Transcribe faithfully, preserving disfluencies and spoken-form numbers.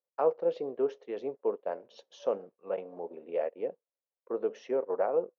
Altres indústries importants són la immobiliària, producció rural